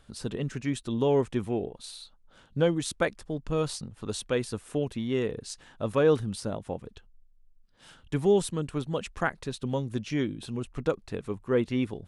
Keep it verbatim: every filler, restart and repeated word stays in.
had introduced a law of divorce. No respectable person for the space of forty years availed himself of it. Divorcement was much practised among the Jews and was productive of great evil.